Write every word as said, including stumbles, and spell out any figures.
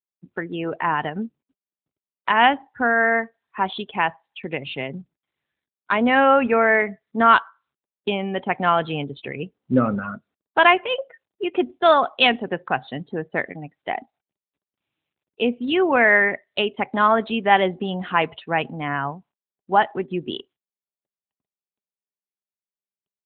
for you, Adam. As per HashiCast tradition, I know you're not in the technology industry. No, I'm not. But I think you could still answer this question to a certain extent. If you were a technology that is being hyped right now, what would you be?